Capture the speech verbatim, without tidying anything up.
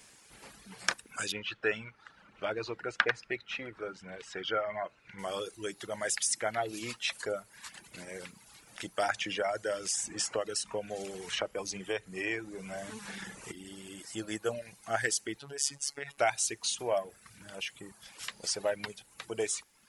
a gente tem várias outras perspectivas, né? Seja uma, uma leitura mais psicanalítica, né? Que parte já das histórias como Chapeuzinho Vermelho, né? E, e lidam a respeito desse despertar sexual, né? Acho que você vai muito por esse